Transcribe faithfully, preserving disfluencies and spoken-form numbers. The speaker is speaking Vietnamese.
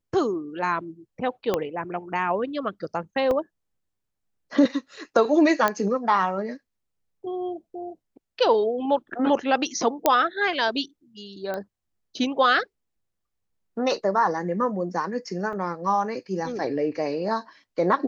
thử làm theo kiểu để làm lòng đào ấy, nhưng mà kiểu toàn fail ấy. Tớ cũng không biết rán trứng lòng đào đâu nhá. Ừ, ừ, kiểu một một là bị sống quá, hai là bị, bị uh, chín quá. Mẹ tớ bảo là nếu mà muốn rán được trứng lòng đào ngon ấy thì là ừ. phải lấy cái cái nắp